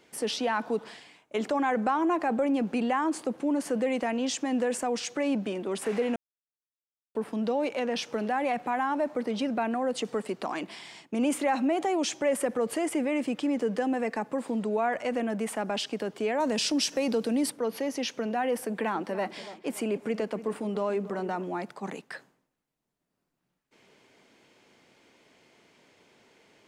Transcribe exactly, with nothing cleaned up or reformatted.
Së Shjakut. Elton Arbana ka bërë një bilanc të punës së deri tanishme, ndërsa u shpreh i bindur se deri në përfundoi edhe shpërndarja e parave për të gjithë banorët që përfitojnë. Ministri Ahmetaj u shpreh se procesi i verifikimit të dëmeve ka përfunduar edhe në disa bashki të tjera dhe shumë shpejt do të nisë procesi i shpërndarjes së granteve, i cili pritet të përfundojë brenda muajit korrik.